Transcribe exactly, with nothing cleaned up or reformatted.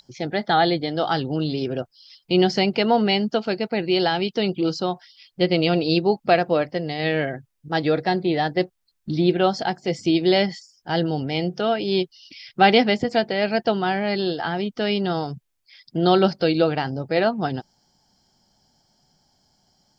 Siempre estaba leyendo algún libro. Y no sé en qué momento fue que perdí el hábito, incluso de tener un ebook para poder tener mayor cantidad de libros accesibles al momento. Y varias veces traté de retomar el hábito y no, no lo estoy logrando. Pero bueno,